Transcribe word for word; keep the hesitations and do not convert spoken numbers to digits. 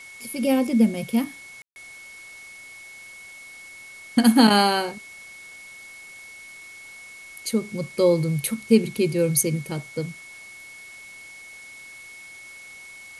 Teklifi geldi demek ha? Çok mutlu oldum. Çok tebrik ediyorum seni tatlım.